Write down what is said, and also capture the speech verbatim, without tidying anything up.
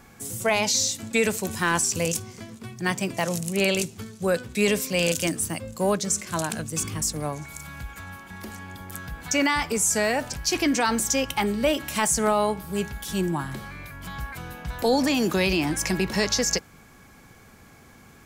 Fresh, beautiful parsley, and I think that'll really work beautifully against that gorgeous colour of this casserole. Dinner is served chicken drumstick and leek casserole with quinoa. All the ingredients can be purchased at